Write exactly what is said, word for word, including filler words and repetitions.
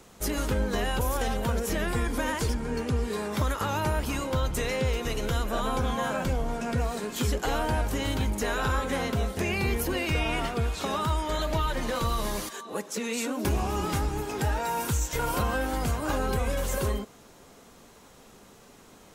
To the left, then you wanna turn right. Wanna argue all day, making love all night. You're up, then you're down, and in between. Oh, all I wanna know, what do you mean?